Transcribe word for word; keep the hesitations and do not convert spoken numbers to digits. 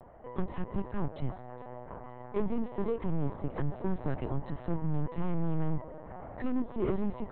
und hat C V-Tests. Indem Sie regelmäßig an Vorsorgeuntersuchungen teilnehmen, können Sie Ihr Risiko